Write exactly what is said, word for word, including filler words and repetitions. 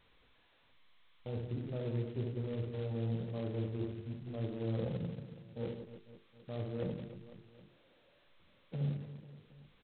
mais aquecimento, mais mais mais